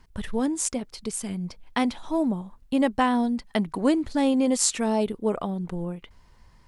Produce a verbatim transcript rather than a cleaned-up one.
but one step to descend, and Homo in a bound and Gwynplaine in a stride were on board.